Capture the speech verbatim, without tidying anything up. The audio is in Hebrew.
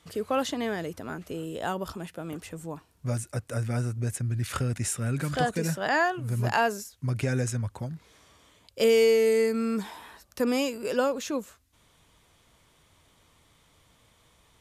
כאילו כל השנים האלה התאמנתי ארבע, חמש פעמים בשבוע. ואז את, ואז את בעצם בנבחרת ישראל גם תוך כדי? נבחרת ישראל, ואז... מגיעה לאיזה מקום? תמיד, לא, שוב.